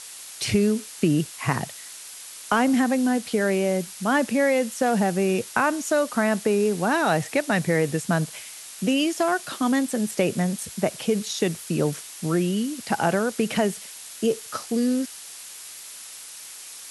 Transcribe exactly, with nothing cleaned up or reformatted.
to be had. I'm having my period. My period's so heavy. I'm so crampy. Wow, I skipped my period this month. These are comments and statements that kids should feel free to utter because it clues